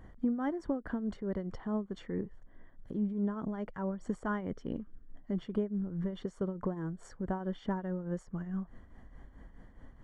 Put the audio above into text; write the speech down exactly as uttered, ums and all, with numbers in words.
You might as well come to it and tell the truth, that you do not like our society." And she gave him a vicious little glance, without a shadow of a smile.